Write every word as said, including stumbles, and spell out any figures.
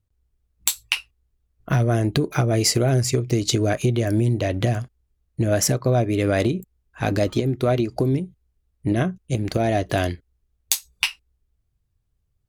Abantu abahisirwe ahansi y'obuteeki bwa Idi Amin Dada nibabaasa kuba babaire bari hagati y'emitwaro ikumi na emitwaro ataano.